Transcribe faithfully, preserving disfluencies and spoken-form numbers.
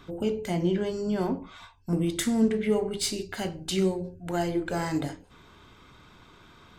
okwettanirwa ennyo mu bitundu by'obukiikaddyo bwa Uganda.